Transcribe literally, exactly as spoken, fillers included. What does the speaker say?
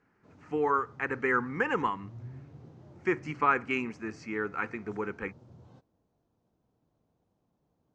for, at a bare minimum, fifty-five games this year, I think the Winnipeg